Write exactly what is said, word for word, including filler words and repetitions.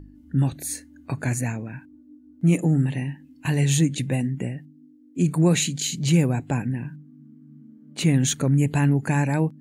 moc okazała. Nie umrę, ale żyć będę i głosić dzieła Pana. Ciężko mnie Pan ukarał,